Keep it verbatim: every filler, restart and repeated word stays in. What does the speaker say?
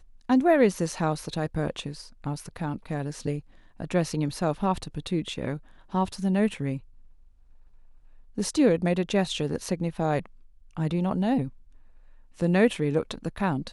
"And where is this house that I purchase?" asked the Count carelessly, addressing himself half to Petruchio, half to the notary. The steward made a gesture that signified, "I do not know." The notary looked at the Count,